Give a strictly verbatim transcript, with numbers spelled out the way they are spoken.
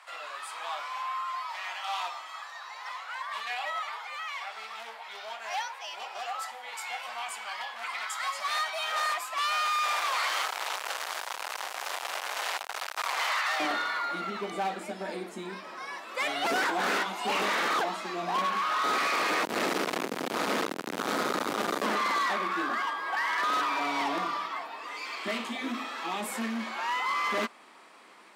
as well. And, um, you know, I mean, you, you want to, what, what else can we expect from Austin Mahone? We can expect some happy this week. E P comes out December eighteenth. Uh, Austin Mahone. Everything. And, uh, thank you, Austin.